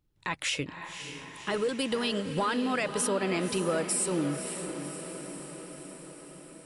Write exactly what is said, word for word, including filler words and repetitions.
Action. I will be doing one more episode on empty words soon.